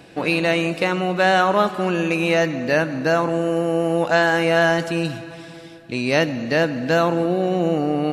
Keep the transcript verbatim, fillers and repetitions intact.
إليك مبارك ليدبروا آياته ليدبروا